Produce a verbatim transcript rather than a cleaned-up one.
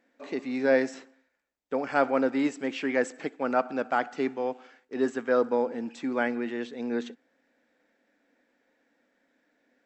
If you guys don't have one of these, make sure you guys pick one up in the back table. It is available in two languages, English